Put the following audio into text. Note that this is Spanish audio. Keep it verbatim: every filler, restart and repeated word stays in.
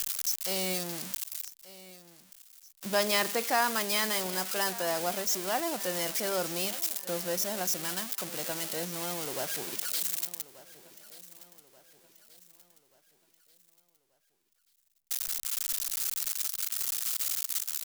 Eh, eh, ¿Bañarte cada mañana en una planta de aguas residuales o tener que dormir dos veces a la semana completamente desnudo en un lugar público?